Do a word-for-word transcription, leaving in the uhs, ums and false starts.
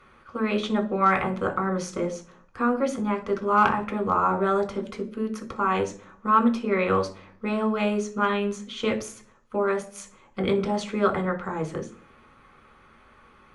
declaration of war and the armistice, Congress enacted law after law relative to food supplies, raw materials, railways, mines, ships, forests, and industrial enterprises.